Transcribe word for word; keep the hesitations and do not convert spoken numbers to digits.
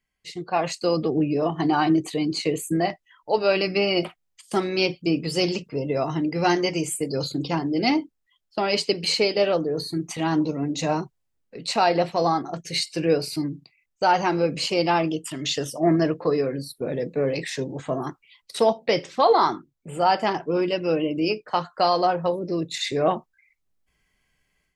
Arkadaşım karşıda o da uyuyor. Hani aynı tren içerisinde. O böyle bir samimiyet, bir güzellik veriyor. Hani güvende de hissediyorsun kendini. Sonra işte bir şeyler alıyorsun tren durunca. Çayla falan atıştırıyorsun. Zaten böyle bir şeyler getirmişiz. Onları koyuyoruz böyle börek şu bu falan. Sohbet falan zaten öyle böyle değil. Kahkahalar havada uçuşuyor.